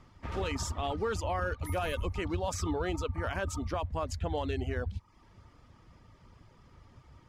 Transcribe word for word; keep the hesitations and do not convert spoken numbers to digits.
place. Uh, where's our guy at? Okay, we lost some Marines up here. I had some drop pods come on in here.